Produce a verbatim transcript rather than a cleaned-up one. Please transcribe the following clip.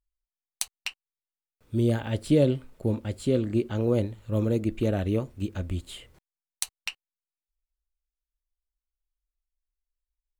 Mia achiel kuom achiel gi ang'wen romre gi piero ariyo gi abich.